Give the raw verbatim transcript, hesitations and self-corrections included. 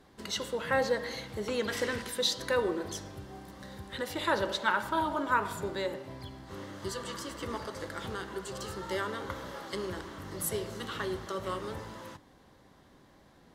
كيشوفوا حاجه هذه مثلا كيفاش تكونت، احنا في حاجه باش نعرفوها ونعرفوا بها. لي زوبجيكتيف كيما قلت لك، احنا لوبجيكتيف نتاعنا ان نساهم من حي التضامن